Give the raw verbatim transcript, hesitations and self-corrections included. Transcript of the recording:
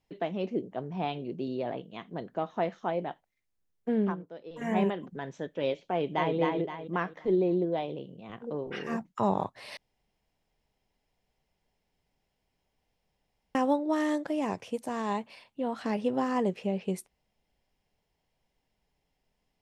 ไปให้ถึงกำแพงอยู่ดีอะไรเงี้ยมันก็ค่อยๆแบบอืมทำตัวเองอ่าให้มันมันสเตรสไปได้ได้ได้มากขึ้นเรื่อยๆอะไรเงี้ยเออภาพออกถ้าว่างๆก็อยากที่จะโยคะที่บ้านหรือพิลาทิส